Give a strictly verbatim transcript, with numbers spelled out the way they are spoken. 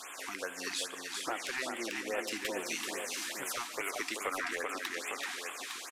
Adesso, ma prendi gli atti tuoi e fa quello che dicono gli altri.